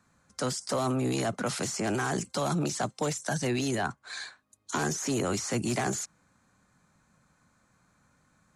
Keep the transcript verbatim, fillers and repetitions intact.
Entonces, toda mi vida profesional, todas mis apuestas de vida han sido y seguirán